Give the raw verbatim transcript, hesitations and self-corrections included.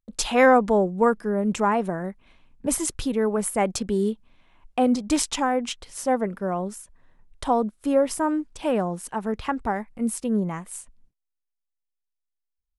a terrible worker and driver, Missus Peter was said to be, and discharged servant girls told fearsome tales of her temper and stinginess.